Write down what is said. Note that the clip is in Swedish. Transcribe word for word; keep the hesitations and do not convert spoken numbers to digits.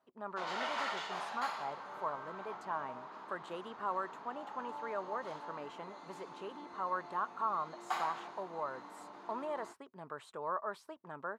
Number limited edition smart bed for a limited time. For J D Power twenty twenty-three award information, visit j d power dot com slash awards. Only at a Sleep Number store or sleep number